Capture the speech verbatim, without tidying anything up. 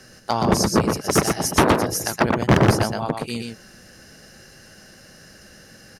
Dogs gain access to the Sacramento San Joaquin